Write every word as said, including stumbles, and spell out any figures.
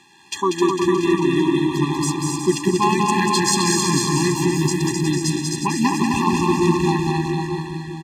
Targeted programming analysis, which combines exercise with mindfulness techniques, might have a positive impact